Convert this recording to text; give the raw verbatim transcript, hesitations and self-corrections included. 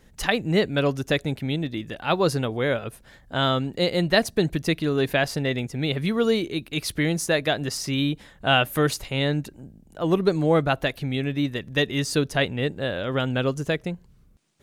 tight-knit metal detecting community that I wasn't aware of. Um, and, and that's been particularly fascinating to me. Have you really e- experienced that, gotten to see uh, firsthand a little bit more about that community that, that is so tight-knit uh, around metal detecting?